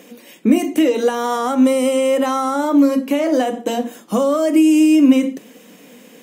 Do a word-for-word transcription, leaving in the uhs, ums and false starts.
मिथिला में राम खेलत होरी मिथ